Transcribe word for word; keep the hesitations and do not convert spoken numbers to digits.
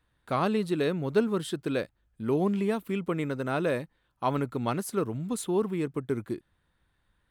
காலேஜ்ல முதல் வருஷத்துல லோன்லியா ஃபீல் பண்ணினதுனால அவனுக்கு மனசுல ரொம்ப சோர்வு ஏற்பட்டிருக்கு.